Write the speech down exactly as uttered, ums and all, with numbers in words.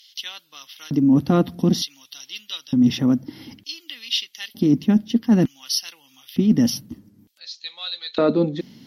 احتیاط با افراد معتاد قرص معتادین داده می شود. این روش ترک اعتیاد چقدر مؤثر و مفید است؟ استعمال متادون